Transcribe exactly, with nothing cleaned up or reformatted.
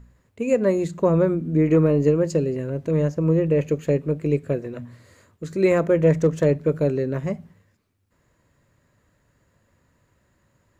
ठीक है ना। इसको हमें वीडियो मैनेजर में चले जाना, तो यहाँ से मुझे डेस्कटॉप साइट में क्लिक कर देना। उसके लिए यहाँ पर डेस्कटॉप साइट पर कर लेना है।